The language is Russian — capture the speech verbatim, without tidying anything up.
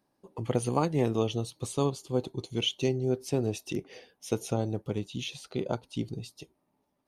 Образование должно способствовать утверждению ценностей социально-политической активности.